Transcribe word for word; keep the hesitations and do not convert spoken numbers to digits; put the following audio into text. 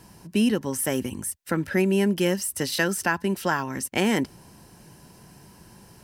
Beatable savings, from premium gifts to show-stopping flowers, and